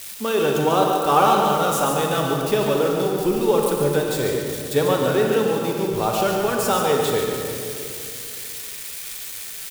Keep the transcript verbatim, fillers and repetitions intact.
મય રજૂઆત કાળા નાણાં સામેના મુખ્ય વલણનું ખુલ્લું અર્થઘટન છે, જેમાં નરેન્દ્ર મોદીનું ભાષણ પણ સામેલ છે.